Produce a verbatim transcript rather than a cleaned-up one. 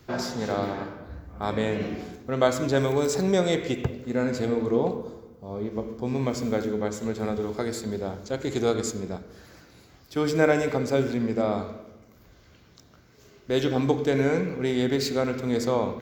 하시니라. 아멘. 오늘 말씀 제목은 생명의 빛이라는 제목으로 어, 이 본문 말씀 가지고 말씀을 전하도록 하겠습니다. 짧게 기도하겠습니다. 좋으신 하나님 감사드립니다. 매주 반복되는 우리 예배 시간을 통해서